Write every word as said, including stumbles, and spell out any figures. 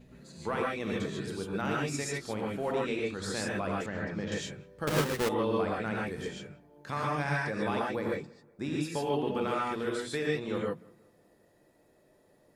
Bright images with ninety-six point four eight percent light transmission. Perfect for low light night vision. Compact and lightweight. These foldable binoculars fit in your